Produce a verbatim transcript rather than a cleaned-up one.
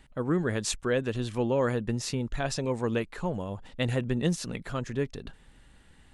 A rumor had spread that his volor had been seen passing over Lake Como and had been instantly contradicted.